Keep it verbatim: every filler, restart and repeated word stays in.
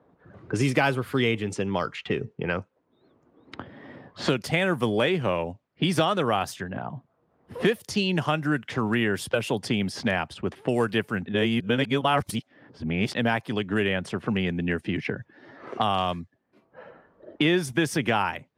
because these guys were free agents in March too, you know? So Tanner Vallejo, he's on the roster now. fifteen hundred career special team snaps with four different immaculate grid answer for me in the near future. Um, is this a guy